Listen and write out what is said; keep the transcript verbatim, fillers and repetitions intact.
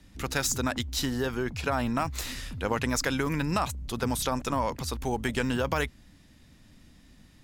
Protesterna i Kiev och Ukraina. Det har varit en ganska lugn natt och demonstranterna har passat på att bygga nya barrikader